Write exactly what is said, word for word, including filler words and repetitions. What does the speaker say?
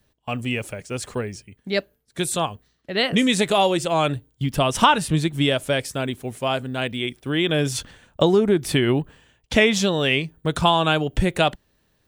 on V F X. That's crazy. Yep. It's a good song. It is. New music always on Utah's hottest music, V F X ninety-four point five and ninety-eight point three. And as alluded to, occasionally, McCall and I will pick up